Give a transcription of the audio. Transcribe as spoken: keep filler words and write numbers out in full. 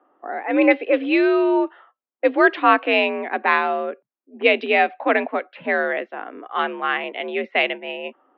I mean, if if you if we're talking about the idea of quote unquote terrorism online, and you say to me,